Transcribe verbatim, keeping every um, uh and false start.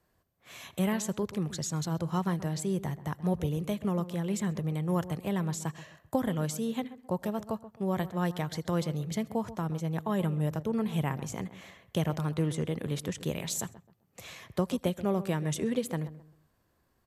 Eräässä tutkimuksessa on saatu havaintoja siitä, että mobiilin teknologian lisääntyminen nuorten elämässä korreloi siihen, kokevatko nuoret vaikeaksi toisen ihmisen kohtaamisen ja aidon myötätunnon heräämisen, kerrotaan Tylsyyden ylistyskirjassa. Toki teknologia on myös yhdistänyt